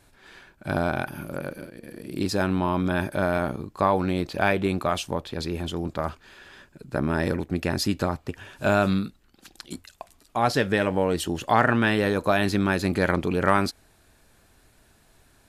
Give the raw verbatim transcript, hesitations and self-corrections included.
isänmaamme kauniit äidin kasvot ja siihen suuntaan. Tämä ei ollut mikään sitaatti. Asevelvollisuus, armeija, joka ensimmäisen kerran tuli Ranskassa.